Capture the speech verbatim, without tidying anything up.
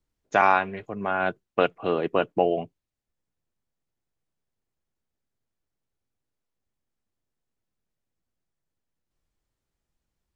จานมีคนมาเปิดเผยเปิดโปง